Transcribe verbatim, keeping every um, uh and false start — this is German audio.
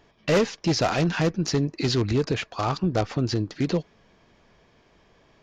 Elf dieser Einheiten sind isolierte Sprachen, davon sind wiederum